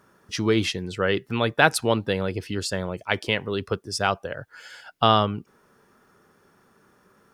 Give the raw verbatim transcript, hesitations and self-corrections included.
situations, right? And like, that's one thing. Like if you're saying like, I can't really put this out there. Um,